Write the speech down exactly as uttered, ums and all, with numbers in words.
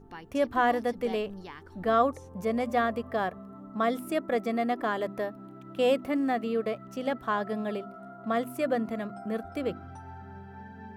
മധ്യഭാരതത്തിലെ Gaud ജനജാതിക്കാർ മത്സ്യപ്രജനന കാലത്ത് കേഥൻ നദിയുടെ ചില ഭാഗങ്ങളിൽ മത്സ്യബന്ധനം നിർത്തിവെക്കും.